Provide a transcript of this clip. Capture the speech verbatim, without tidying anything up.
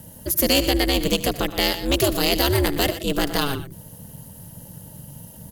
சிறை தண்டனை விதிக்கப்பட்ட மிக வயதான நபர் இவர்தான்.